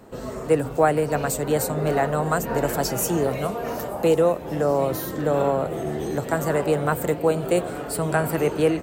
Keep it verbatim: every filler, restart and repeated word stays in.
de los cuales la mayoría son melanomas de los fallecidos, ¿no? Pero los, los, los cánceres de piel más frecuentes son cáncer de piel